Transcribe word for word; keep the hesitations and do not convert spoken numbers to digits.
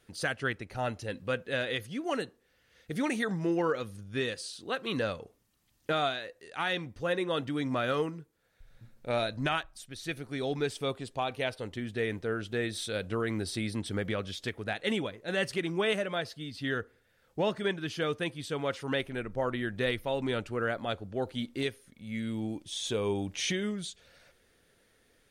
and saturate the content. But uh, if you want to, if you want to hear more of this, let me know. Uh, I'm planning on doing my own, uh, not specifically Ole Miss focused podcast on Tuesday and Thursdays uh, during the season. So maybe I'll just stick with that. Anyway, and that's getting way ahead of my skis here. Welcome into the show. Thank you so much for making it a part of your day. Follow me on Twitter at Michael Borky if you so choose.